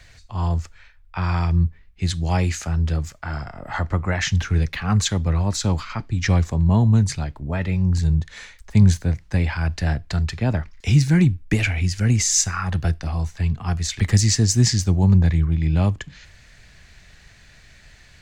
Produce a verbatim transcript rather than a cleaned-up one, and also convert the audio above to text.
of um, his wife and of uh, her progression through the cancer, but also happy, joyful moments like weddings and things that they had uh, done together. He's very bitter. He's very sad about the whole thing, obviously, because he says this is the woman that he really loved.